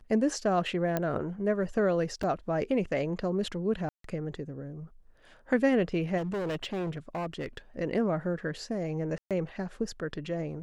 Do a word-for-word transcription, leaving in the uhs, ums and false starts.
In this style she ran on, never thoroughly stopped by anything till Mister Woodhouse came into the room. Her vanity had been a change of object, and Emma heard her saying in the same half-whisper to Jane,